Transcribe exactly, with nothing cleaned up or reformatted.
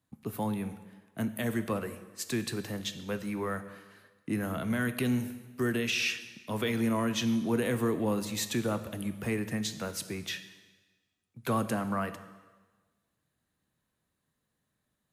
the volume, and everybody stood to attention, whether you were, you know, American, British, of alien origin, whatever it was, you stood up and you paid attention to that speech. Goddamn right.